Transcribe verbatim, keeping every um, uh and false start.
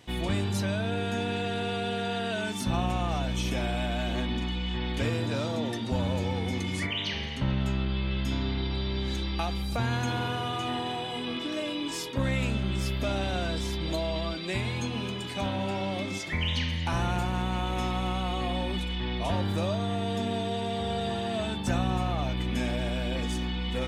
เธอ擦身 bitter walls I found in spring's first morning calls out of the darkness the